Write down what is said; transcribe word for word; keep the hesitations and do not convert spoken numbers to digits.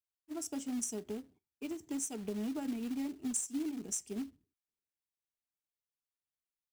The first question is subtle. It is placed subdermally by making an incision in the skin.